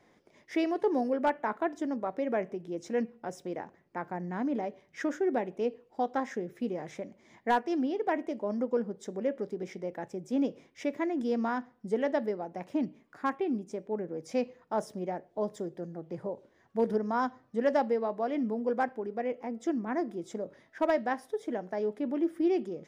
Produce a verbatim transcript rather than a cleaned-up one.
সেই মতো মঙ্গলবার টাকার জন্য বাপের বাড়িতে গিয়েছিলেন আসমিরা। টাকার না মেলায় শ্বশুর বাড়িতে হতাশ হয়ে ফিরে আসেন। রাতে মেয়ের বাড়িতে গন্ডগোল হচ্ছে বলে প্রতিবেশীদের কাছে জেনে সেখানে গিয়ে মা জেলেদা বেওয়া দেখেন খাটের নিচে পড়ে রয়েছে আসমিরার অচৈতন্য দেহ। বধূর মা জেলেদা বেওয়া বলেন, মঙ্গলবার পরিবারের একজন মারা গিয়েছিল, সবাই ব্যস্ত ছিলাম, তাই ওকে বলি ফিরে গিয়ে